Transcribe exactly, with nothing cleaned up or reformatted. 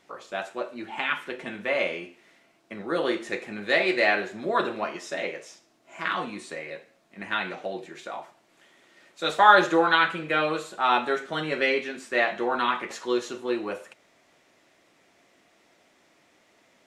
first. That's what you have to convey. And really, to convey that is more than what you say. It's how you say it and how you hold yourself. So as far as door knocking goes, uh, there's plenty of agents that door knock exclusively with